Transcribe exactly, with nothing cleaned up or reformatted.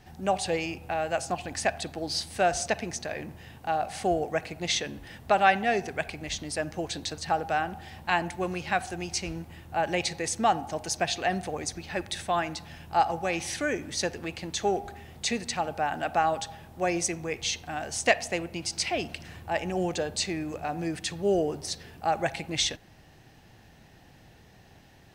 not a, uh, that's not an acceptable first stepping stone uh, for recognition. But I know that recognition is important to the Taliban, and when we have the meeting uh, later this month of the special envoys, we hope to find uh, a way through so that we can talk to the Taliban about ways in which uh, steps they would need to take uh, in order to uh, move towards uh, recognition.